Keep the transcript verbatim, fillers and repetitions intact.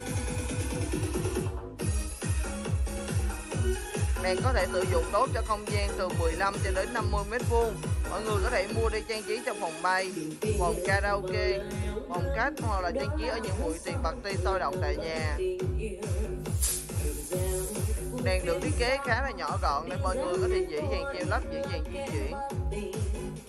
Đèn có thể sử dụng tốt cho không gian từ mười lăm cho đến năm mươi mét vuông. Mọi người có thể mua để trang trí trong phòng bay, phòng karaoke, phòng khách hoặc là trang trí ở những buổi tiệc party sôi động tại nhà. Đèn được thiết kế khá là nhỏ gọn nên mọi người có thể dễ dàng treo lắp, dễ dàng di chuyển.